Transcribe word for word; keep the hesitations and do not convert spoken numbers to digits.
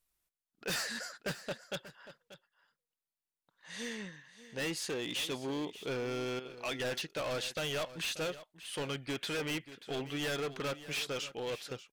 Neyse işte bu e, gerçekten ağaçtan yapmışlar. Sonra götüremeyip olduğu yerde bırakmışlar o atı.